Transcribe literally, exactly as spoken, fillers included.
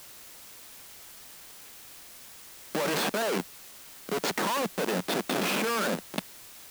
What is faith? It's confidence, it's assurance,